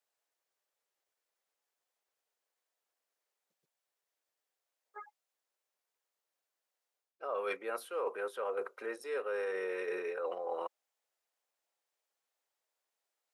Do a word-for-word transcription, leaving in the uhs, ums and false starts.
Ah oui, bien sûr, bien sûr, avec plaisir et on,